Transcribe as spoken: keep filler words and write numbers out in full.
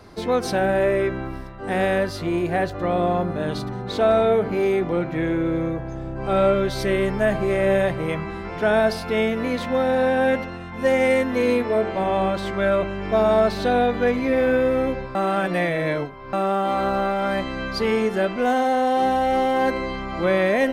will save, as he has promised, so he will do. O sinner, hear him, trust in his word, then he will pass, will pass over you. I see the blood when